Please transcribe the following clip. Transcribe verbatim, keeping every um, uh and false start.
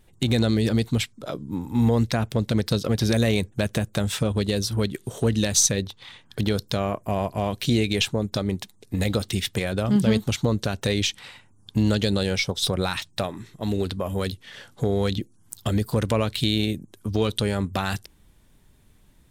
Igen, ami, amit most mondtál, pont amit az, amit az elején vetettem fel, hogy ez, hogy hogy lesz egy, hogy ott a, a, a kiégés mondta, mint negatív példa, uh-huh. de amit most mondtál te is, nagyon-nagyon sokszor láttam a múltban, hogy, hogy amikor valaki volt olyan bát,